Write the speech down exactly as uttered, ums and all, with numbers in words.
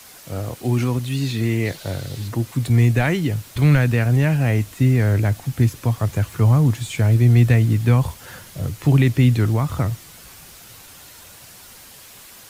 Euh, aujourd'hui, j'ai euh, beaucoup de médailles, dont la dernière a été euh, la Coupe Espoir Interflora, où je suis arrivé médaillé d'or euh, pour les Pays de Loire.